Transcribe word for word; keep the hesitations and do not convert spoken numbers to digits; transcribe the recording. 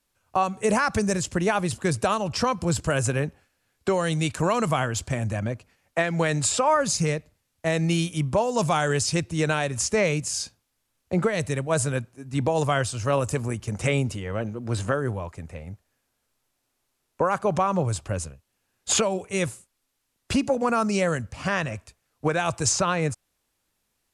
Um, it happened that it's pretty obvious because Donald Trump was president during the coronavirus pandemic. And when SARS hit and the Ebola virus hit the United States, and granted, it wasn't a, the Ebola virus was relatively contained here and was very well contained. Barack Obama was president. So if people went on the air and panicked without the science